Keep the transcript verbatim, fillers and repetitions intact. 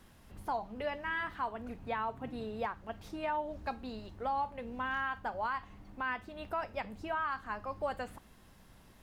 สองเดือนหน้าค่ะวันหยุดยาวพอดีอยากมาเที่ยวกระบี่อีกรอบนึงมากแต่ว่ามาที่นี่ก็อย่างที่ว่าค่ะก็กลัวจะ